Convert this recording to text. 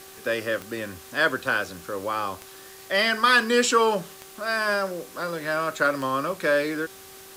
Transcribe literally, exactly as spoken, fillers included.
They have been advertising for a while. And my initial, eh, I look, I'll try them on. Okay, they're